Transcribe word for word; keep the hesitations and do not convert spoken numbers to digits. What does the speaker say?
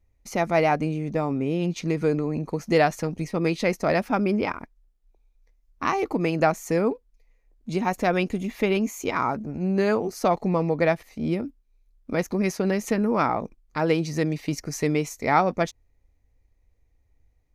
ser avaliada individualmente, levando em consideração principalmente a história familiar. A recomendação de rastreamento diferenciado, não só com mamografia, mas com ressonância anual, além de exame físico semestral, a partir